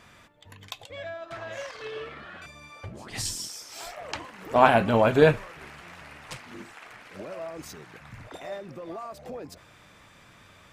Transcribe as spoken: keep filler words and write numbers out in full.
Yes! I had no idea. Well answered. And the last point.